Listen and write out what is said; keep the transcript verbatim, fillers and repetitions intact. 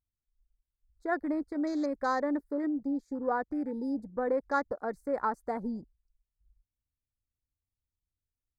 झगड़ें झमेलें कारण फिल्म दी शुरुआती रिलीज बड़े घट्ट अरसे आस्तै ही।